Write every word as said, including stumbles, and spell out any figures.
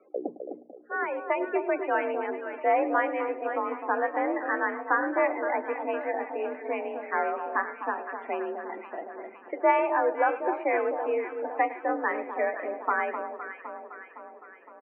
Hi, thank you for joining us today. My name is Yvonne Sullivan and I'm founder and educator of the Training Harrow Fast Track Training Centre. Today I would love to share with you professional manicure in five